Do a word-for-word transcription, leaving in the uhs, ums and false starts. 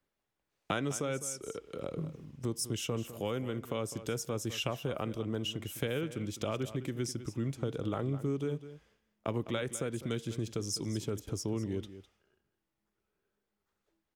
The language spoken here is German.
Einerseits äh, würde es mich schon freuen, wenn quasi das, was ich schaffe, anderen Menschen gefällt und ich dadurch eine gewisse Berühmtheit erlangen würde. Aber gleichzeitig möchte ich nicht, dass es um mich als Person geht.